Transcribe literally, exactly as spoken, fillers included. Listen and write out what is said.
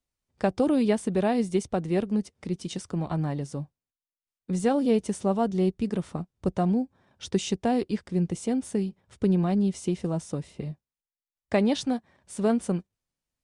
которую я собираюсь здесь подвергнуть критическому анализу. Взял я эти слова для эпиграфа, потому что считаю их квинтэссенцией в понимании всей философии. Конечно, Свенсон